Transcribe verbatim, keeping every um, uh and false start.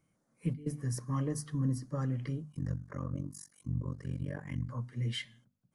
It is the smallest municipality in the province in both area and population.